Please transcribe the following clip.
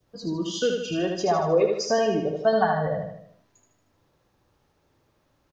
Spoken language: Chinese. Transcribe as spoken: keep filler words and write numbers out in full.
族是指讲维普森语的芬兰人。